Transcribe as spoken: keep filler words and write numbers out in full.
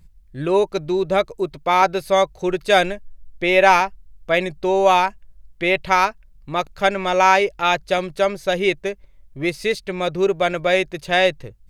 लोक दूधक उत्पादसँ खुरचन, पेड़ा, पानितोआ, पेठा, मक्खन मलाइ आ चमचम सहित विशिष्ट मधुर बनबैत छथि।